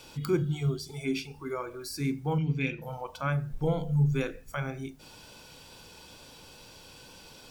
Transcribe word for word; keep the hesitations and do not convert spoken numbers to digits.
Good news in Haitian Creole, you say bonne nouvelle one more time. Bonne nouvelle. Finally,